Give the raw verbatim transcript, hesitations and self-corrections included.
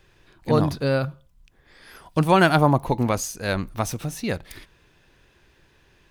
Genau. Und, äh, und wollen dann einfach mal gucken, was, ähm, was so passiert.